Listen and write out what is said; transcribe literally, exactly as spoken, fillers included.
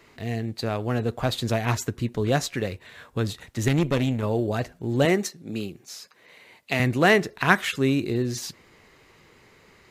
And uh, one of the questions I asked the people yesterday was, does anybody know what Lent means? And Lent actually is